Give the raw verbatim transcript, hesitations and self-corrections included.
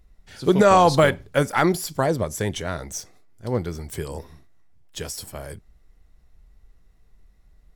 But no, school. but I'm surprised about Saint John's. That one doesn't feel justified.